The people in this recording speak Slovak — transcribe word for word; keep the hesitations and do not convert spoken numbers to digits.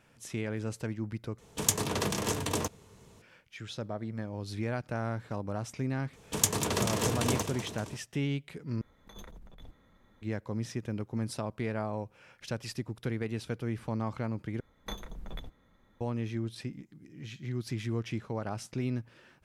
Cieľ je zastaviť úbytok. Či už sa bavíme o zvieratách alebo rastlinách. Podľa niektorých štatistík a komisie ten dokument sa opiera o štatistiku, ktorý vedie Svetový fond na ochranu prírody, voľne žijúci, žijúcich živočíchov a rastlín.